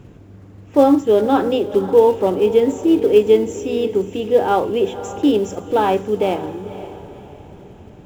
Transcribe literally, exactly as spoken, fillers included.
Firms will not need to go from agency to agency to figure out which schemes apply to them